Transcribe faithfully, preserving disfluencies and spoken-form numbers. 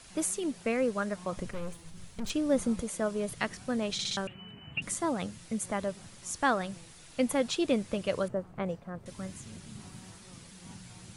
This seemed very wonderful to Grace, and she listened to Sylvia's explanation of excelling instead of spelling, and said she didn't think it was of any consequence.